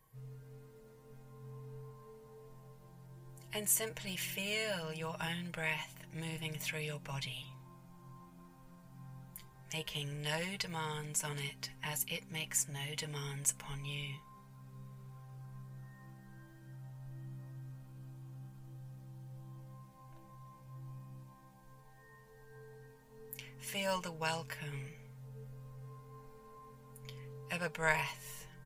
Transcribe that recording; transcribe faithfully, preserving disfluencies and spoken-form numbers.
And simply feel your own breath moving through your body, making no demands on it as it makes no demands upon you. Feel the welcome of a breath